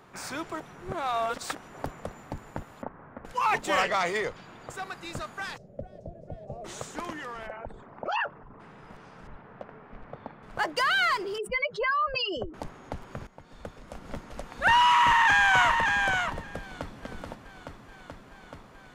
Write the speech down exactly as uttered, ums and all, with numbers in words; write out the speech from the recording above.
Super. Oh, watch it! What I got here? Some of these are fresh. I'll sue your ass. A gun! He's gonna kill me! Ah!